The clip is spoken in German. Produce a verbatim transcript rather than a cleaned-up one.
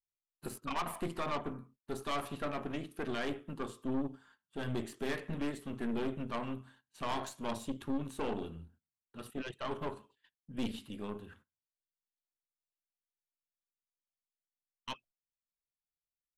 das darf dich dann aber, das darf dich dann aber nicht verleiten, dass du zu einem Experten wirst und den Leuten dann sagst, was sie tun sollen. Das ist vielleicht auch noch wichtig, oder?